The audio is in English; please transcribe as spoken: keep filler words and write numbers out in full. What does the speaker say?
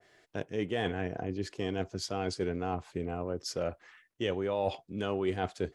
again, I, I just can't emphasize it enough. You know, it's, uh, yeah, we all know we have to